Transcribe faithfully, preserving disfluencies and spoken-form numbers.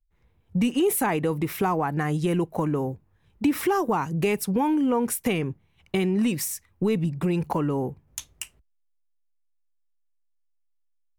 The inside of the flower na yellow color. The flower gets one long stem and leaves wey be green color.